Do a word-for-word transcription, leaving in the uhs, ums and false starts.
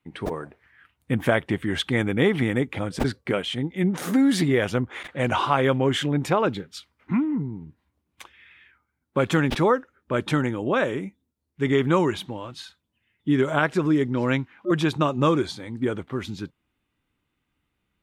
toward. In fact, if you're Scandinavian, it counts as gushing enthusiasm and high emotional intelligence. Hmm. By turning toward, by turning away, they gave no response, either actively ignoring or just not noticing the other person's attention.